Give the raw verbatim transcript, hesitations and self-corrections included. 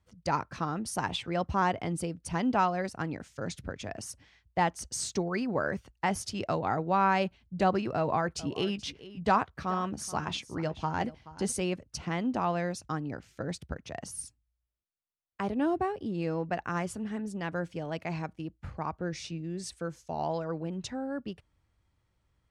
dot com slash realpod and save ten dollars on your first purchase. That's Storyworth, S T O R Y W O R T H dot com slash realpod to save ten dollars on your first purchase. I don't know about you, but I sometimes never feel like I have the proper shoes for fall or winter because